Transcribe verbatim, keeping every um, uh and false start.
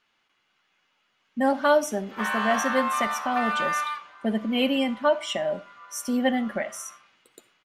Milhausen is the resident sexologist for the Canadian talk show Steven and Chris.